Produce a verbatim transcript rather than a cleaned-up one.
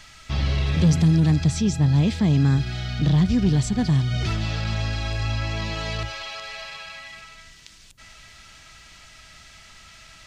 Des del noranta-sis de la F M, Ràdio Vilassar de Dalt.